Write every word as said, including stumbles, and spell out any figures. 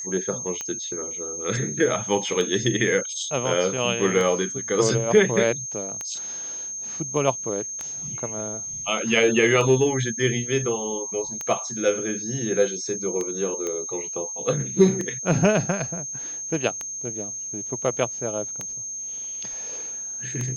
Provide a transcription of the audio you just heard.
voulais faire quand j'étais petit, là. Je... Aventurier, euh, euh, Aventurier, footballeur, des trucs comme ça. footballeur, poète. euh, Footballeur poète. Comme, euh, Ah, Il y a, il y a eu un moment où j'ai dérivé dans, dans une partie de la vraie vie, et là, j'essaie de revenir de quand j'étais enfant. C'est bien, c'est bien. Il faut pas perdre ses rêves comme ça.